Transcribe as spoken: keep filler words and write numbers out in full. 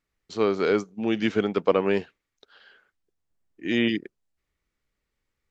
Eso es, es muy diferente para mí. Y